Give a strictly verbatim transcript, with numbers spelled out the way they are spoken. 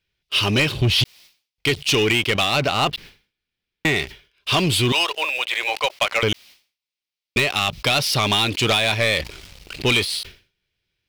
हमें खुशी कि चोरी के बाद आप हैं। हम जरूर उन मुजरिमों को पकड़ लेंगे। आपका सामान चुराया है। पुलिस